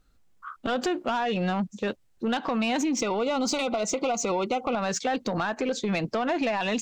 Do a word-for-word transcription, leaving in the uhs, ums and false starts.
No te, ay, no, yo, una comida sin cebolla, no sé, me parece que la cebolla con la mezcla del tomate y los pimentones le dan el